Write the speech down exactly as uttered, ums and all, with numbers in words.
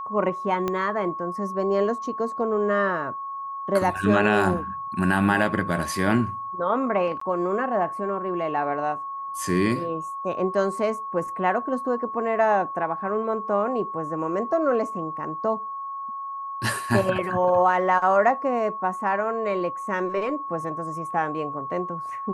corregía nada, entonces venían los chicos con una Con una redacción, mala, una mala preparación. no hombre, con una redacción horrible, la verdad. Sí. Este, entonces, pues claro que los tuve que poner a trabajar un montón y pues de momento no les encantó. Pero a la hora que pasaron el examen, pues entonces sí estaban bien contentos.